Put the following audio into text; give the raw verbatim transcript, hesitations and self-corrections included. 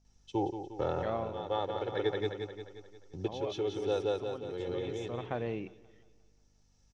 سوق، اه. فانا بعرف الحاجات دي. البيتش هو بتشوف بالذات جميل. الصراحة رايق.